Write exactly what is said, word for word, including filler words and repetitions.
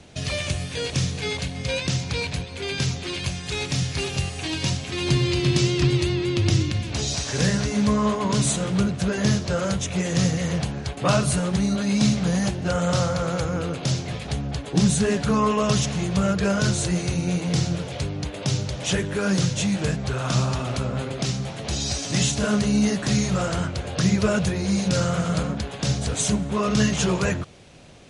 Krenimo sa mrtve tačke, bar za milimetar, uz ekološki magazin, čekajući vetar. Ništa nije kriva, kriva Drina, za suporne čoveka.